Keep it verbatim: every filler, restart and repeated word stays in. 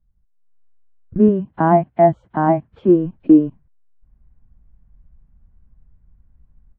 V I S I T E